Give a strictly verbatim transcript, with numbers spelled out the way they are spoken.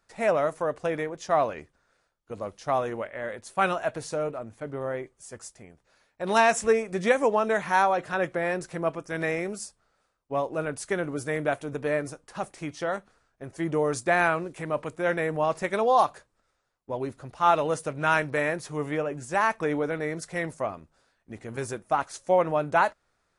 Taylor for a playdate with Charlie. Good Luck Charlie will air its final episode on February sixteenth. And lastly, did you ever wonder how iconic bands came up with their names? Well, Lynyrd Skynyrd was named after the band's Tough Teacher, and Three Doors Down came up with their name while taking a walk. Well, we've compiled a list of nine bands who reveal exactly where their names came from. And you can visit fox four one one dot com